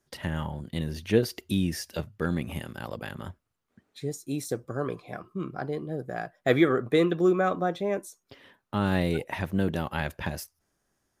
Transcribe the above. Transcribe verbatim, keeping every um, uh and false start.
town and is just east of Birmingham, Alabama. Just east of Birmingham. Hmm, I didn't know that. Have you ever been to Blue Mountain by chance? I have no doubt I have passed